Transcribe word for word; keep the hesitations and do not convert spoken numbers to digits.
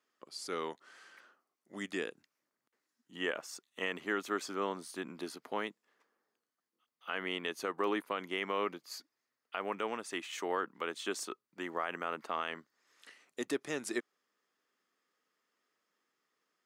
So we did. Yes, and Heroes versus. Villains didn't disappoint. I mean, it's a really fun game mode. It's I don't want to say short, but it's just the right amount of time. It depends. If